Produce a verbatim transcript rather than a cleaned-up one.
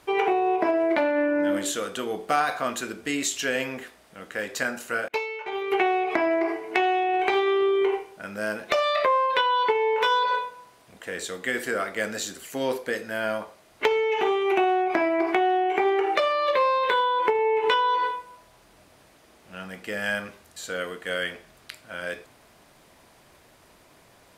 Then we sort of double back onto the B string, okay, tenth fret, and then, okay, so I'll go through that again. This is the fourth bit now. And again, so we're going uh,